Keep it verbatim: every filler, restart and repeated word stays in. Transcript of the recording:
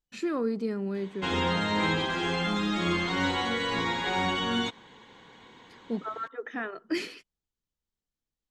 是有一点，我也觉得。我刚刚就看了。